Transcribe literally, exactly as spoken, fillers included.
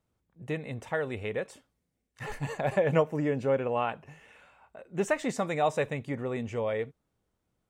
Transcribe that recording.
didn't entirely hate it, and hopefully you enjoyed it a lot. There's actually something else I think you'd really enjoy.